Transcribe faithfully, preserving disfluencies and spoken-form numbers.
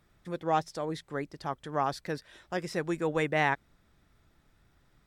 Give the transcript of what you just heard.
with Ross. It's always great to talk to Ross because, like I said, we go way back.